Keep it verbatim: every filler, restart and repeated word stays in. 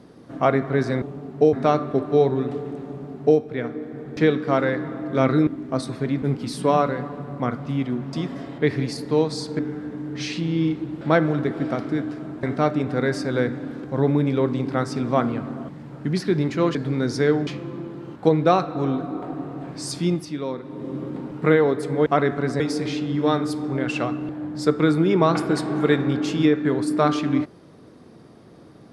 a reprezentat poporul Oprea, cel care la rând a suferit închisoare, martiriu, pe Hristos și, mai mult decât atât, a reprezentat interesele românilor din Transilvania. Iubiți credincioși, Dumnezeu, condacul Sfinților preoți a reprezentat și Ioan spune așa: să prăznuim astăzi cu vrednicie pe ostașii lui